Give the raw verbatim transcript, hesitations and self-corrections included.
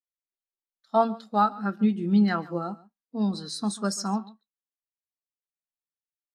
trente-trois avenue du Minervois, onze, cent soixante,